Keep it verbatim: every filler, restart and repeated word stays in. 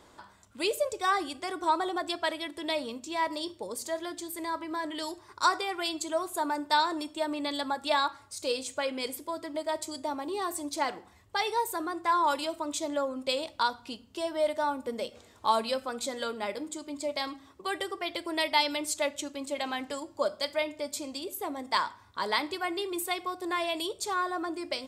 Recent గా ఇద్దరు భామల మధ్య పరిగెడుతున్న ఎన్టీఆర్ ని పోస్టర్ లో చూసిన అభిమానులు అదే రేంజ్ లో సమంత నిత్య మీనన్ల మధ్య స్టేజ్ పై మెరిసిపోతుండగా చూద్దామని ఆశించారు. పైగా సమంత ఆడియో ఫంక్షన్ లో ఉంటే ఆ కిక్కే వేరుగా ఉంటుంది. ఆడియో ఫంక్షన్ లో నడుం చూపించడం, బొడ్డుకు పెట్టుకున్న డైమండ్ స్టడ్ చూపించడం అంటూ కొత్త ట్రెండ్ తెచ్చింది సమంత. అలాంటివన్నీ మిస్ అయిపోతున్నాయని చాలా మంది